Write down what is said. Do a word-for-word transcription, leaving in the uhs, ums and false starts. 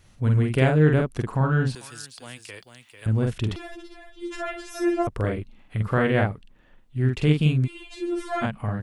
when we gathered up the corners of his blanket and lifted upright and cried out, "You're taking me too far, aren't